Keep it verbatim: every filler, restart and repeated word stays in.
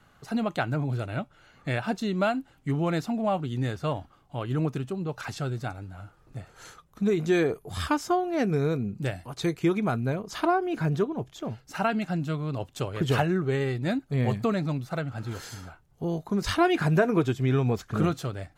사 년밖에 안 남은 거잖아요. 예, 하지만 이번에 성공함으로 인해서 어, 이런 것들이 좀 더 가셔야되지 않았나. 네. 근데 이제 화성에는 네. 제 기억이 맞나요? 사람이 간 적은 없죠? 사람이 간 적은 없죠. 예, 달 외에는 예. 어떤 행성도 사람이 간 적이 없습니다. 어, 그럼 사람이 간다는 거죠, 지금 일론 머스크는? 그렇죠, 네.